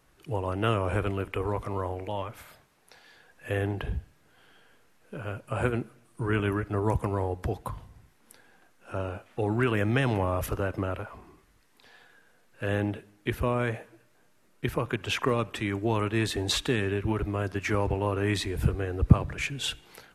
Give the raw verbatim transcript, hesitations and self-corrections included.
well, I know I haven't lived a rock and roll life, and uh, I haven't really written a rock and roll book, uh, or really a memoir for that matter. And if I, if I could describe to you what it is instead, it would have made the job a lot easier for me and the publishers.